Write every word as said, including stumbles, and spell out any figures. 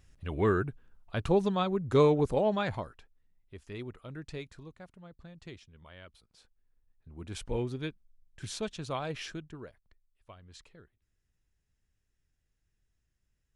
In a word, I told them I would go with all my heart if they would undertake to look after my plantation in my absence, and would dispose of it to such as I should direct if I miscarried.